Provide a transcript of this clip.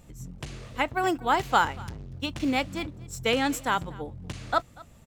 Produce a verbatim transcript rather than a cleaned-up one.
Hyperlink Wi-Fi. Get connected, stay unstoppable. Up,